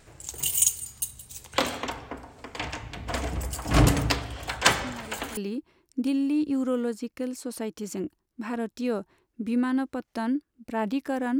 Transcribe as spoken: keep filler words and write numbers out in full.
खालि दिल्ली इउर'लजिकेल स'साइटिजों भारतीय विमानपत्तन प्राधिकरण